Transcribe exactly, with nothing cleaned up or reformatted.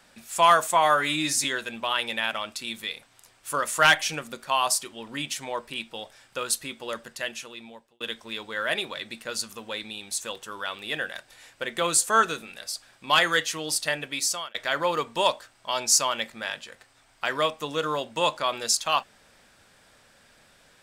Far, far easier than buying an ad on T V. For a fraction of the cost, it will reach more people. Those people are potentially more politically aware anyway because of the way memes filter around the internet. But it goes further than this. My rituals tend to be Sonic. I wrote a book on Sonic magic. I wrote the literal book on this topic.